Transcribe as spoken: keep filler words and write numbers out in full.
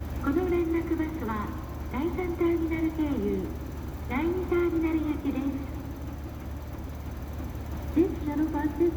この連絡バスはだいさんターミナル経由だいにターミナル行きです。This shuttle bus is